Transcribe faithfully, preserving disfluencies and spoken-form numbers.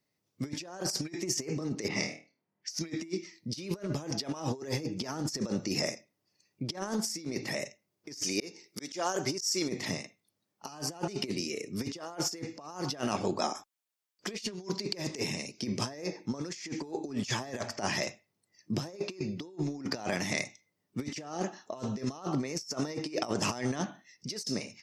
विचार स्मृति से बनते हैं। स्मृति जीवन भर जमा हो रहे ज्ञान से बनती है। ज्ञान सीमित है, इसलिए विचार भी सीमित हैं। आजादी के लिए विचार से पार जाना होगा। कृष्णमूर्ति कहते हैं कि भय मनुष्य को उलझाए रखता है। भय के दो मूल कारण हैं, विचार और दिमाग में समय की अवधारणा, जिसमें